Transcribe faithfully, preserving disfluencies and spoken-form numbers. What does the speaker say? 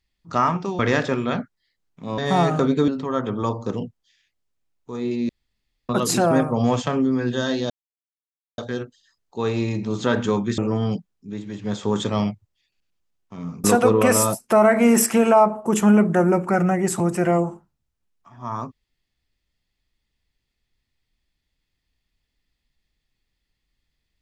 काम तो बढ़िया चल रहा है। मैं हाँ। कभी कभी थोड़ा डेवलप करूँ कोई, मतलब अच्छा। इसमें प्रमोशन भी मिल जाए, या या फिर कोई दूसरा जॉब भी कर लूँ। बीच बीच में सोच रहा हूँ। हाँ, अच्छा, तो डेवलपर किस वाला। तरह की स्किल आप कुछ मतलब डेवलप करने की सोच रहे हो? हाँ,